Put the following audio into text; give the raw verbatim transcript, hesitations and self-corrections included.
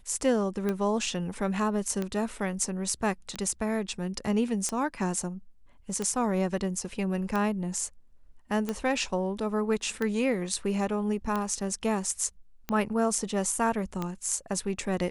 Still, the revulsion from habits of deference and respect to disparagement and even sarcasm is a sorry evidence of human kindness, and the threshold over which for years we had only passed as guests might well suggest sadder thoughts as we tread it